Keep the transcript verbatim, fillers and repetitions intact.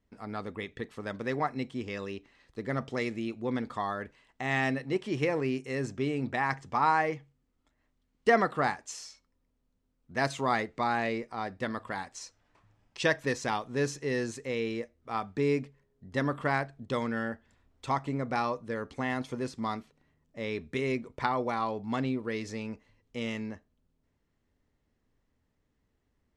Another great pick for them, but they want Nikki Haley. They're going to play the woman card, and Nikki Haley is being backed by Democrats. That's right, by uh, Democrats. Check this out. This is a, a big Democrat donor talking about their plans for this month, a big powwow money raising in